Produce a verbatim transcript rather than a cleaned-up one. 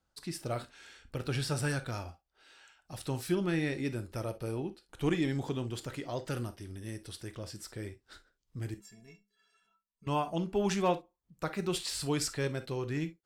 strach, pretože sa zajakáva. A v tom filme je jeden terapeut, ktorý je mimochodom dosť taký alternatívny, nie je to z tej klasickej medicíny. No a on používal také dosť svojské metódy,